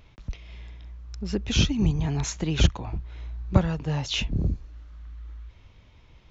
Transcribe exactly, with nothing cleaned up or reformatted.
запиши меня на стрижку бородач